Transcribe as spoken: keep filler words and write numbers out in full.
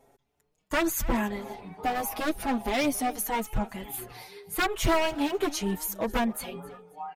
Some sprouted, but escaped from various oversized pockets, some trailing handkerchiefs or bunting.